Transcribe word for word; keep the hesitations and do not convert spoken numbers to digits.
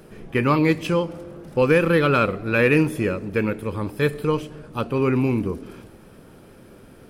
que nos han hecho poder regalar la herencia de nuestros ancestros a todo el mundo.